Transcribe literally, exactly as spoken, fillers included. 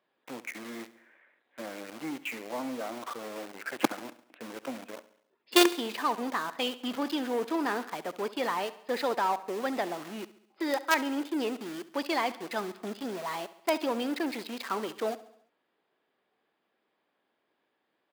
布局呃力举汪洋和李克强这么一个动作。掀起唱红打黑，意图进入中南海的薄熙来则受到胡温的冷遇。自二零零七年底薄熙来主政重庆以来，在九名政治局常委中，